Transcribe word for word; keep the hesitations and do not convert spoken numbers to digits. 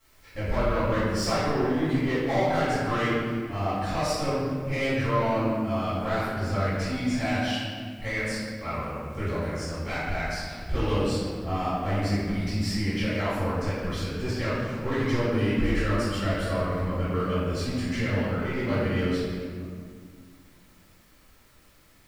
And Partner Upgrade, the site where you can get all kinds of great uh, custom, hand-drawn, uh, graphic design tees, hats, pants, I don't know, there's all kinds of stuff, backpacks, pillows, uh, by using B T C and check out for a ten percent discount. Or you can join the Patreon subscribe star and become a member of this YouTube channel under any of my videos.